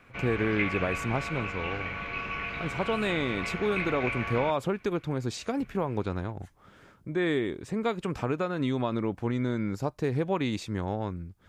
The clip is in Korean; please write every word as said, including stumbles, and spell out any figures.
를 이제 말씀하시면서 아니 사전에 최고위원들하고 좀 대화 설득을 통해서 시간이 필요한 거잖아요. 근데 생각이 좀 다르다는 이유만으로 본인은 사퇴해버리시면